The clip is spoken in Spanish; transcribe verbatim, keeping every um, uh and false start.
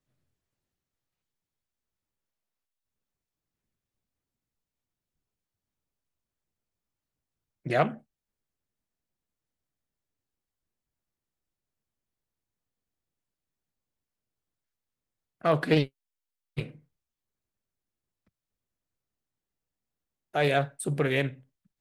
¿Ya? Ah, ok. Ah, ya, súper bien.